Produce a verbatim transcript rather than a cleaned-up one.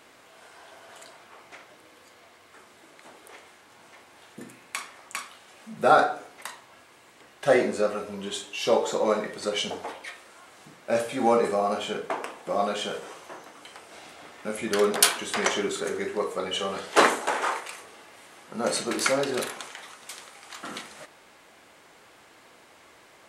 That tightens everything, just shocks it all into position. If you want to varnish it, varnish it. If you don't, just make sure it's got a good whip finish on it. And that's about the size of it.